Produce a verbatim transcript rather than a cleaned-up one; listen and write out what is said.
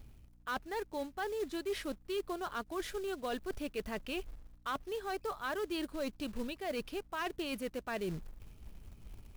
আপনার কোম্পানির যদি সত্যিই কোনো আকর্ষণীয় গল্প থেকে থাকে, আপনি হয়তো আরও দীর্ঘ একটি ভূমিকা রেখে পার পেয়ে যেতে পারেন।